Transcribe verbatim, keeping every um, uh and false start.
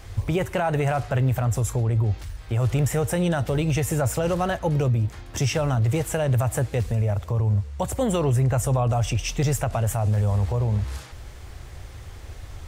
Pětkrát vyhrát první francouzskou ligu. Jeho tým si ho cení natolik, že si za sledované období přišel na dvě celé dvacet pět miliard korun. Od sponzorů zinkasoval dalších čtyři sta padesát milionů korun.